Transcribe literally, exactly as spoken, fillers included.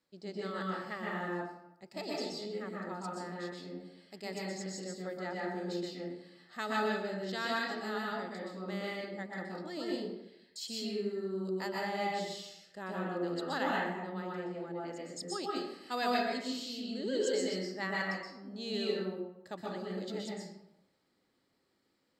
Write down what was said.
He did not have a case, he didn't have a cause of action against her sister for defamation. However, the judge allowed her to amend her complaint to allege, God only knows what, I have no idea what it is at this point. However, if she loses that new complaint, which has